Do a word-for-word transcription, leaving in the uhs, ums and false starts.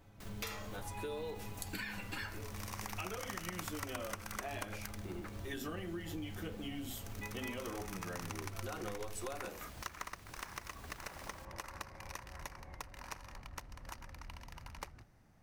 That's cool. I know you're using uh, ash. Mm-hmm. Is there any reason you couldn't use any other open grinding wood? No, no whatsoever.